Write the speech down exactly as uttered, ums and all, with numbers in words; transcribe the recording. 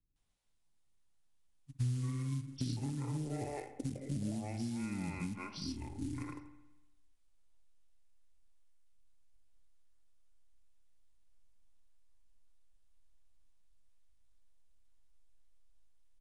うーん、それは心強いですね。